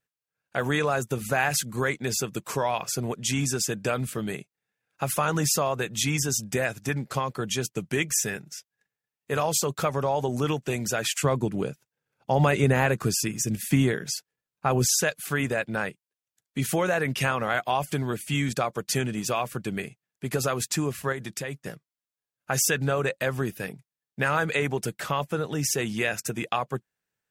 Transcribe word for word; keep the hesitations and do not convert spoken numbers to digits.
I realized the vast greatness of the cross and what Jesus had done for me. I finally saw that Jesus' death didn't conquer just the big sins. It also covered all the little things I struggled with, all my inadequacies and fears. I was set free that night. Before that encounter, I often refused opportunities offered to me because I was too afraid to take them. I said no to everything. Now I'm able to confidently say yes to the opportunity.